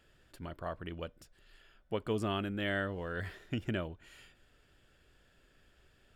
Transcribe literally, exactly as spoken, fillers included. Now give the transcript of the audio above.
to my property, what what goes on in there, or, you know,